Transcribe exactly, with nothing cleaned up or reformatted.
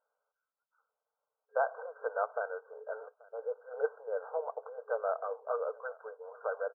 That takes enough energy, and, and if you're listening at home, we've done a, a, a group reading, so I read